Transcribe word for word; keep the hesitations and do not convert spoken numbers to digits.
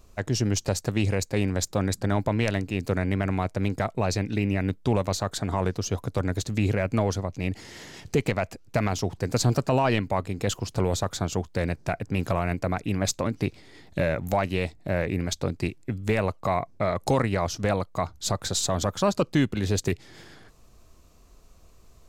Tämä kysymys tästä vihreistä investoinnista, ne onpa mielenkiintoinen nimenomaan, että minkälaisen linjan nyt tuleva Saksan hallitus, johon todennäköisesti vihreät nousevat, niin tekevät tämän suhteen. Tässä on tätä laajempaakin keskustelua Saksan suhteen, että, että minkälainen tämä investointivaje, investointivelka, korjausvelka Saksassa on. Saksalaiset on tyypillisesti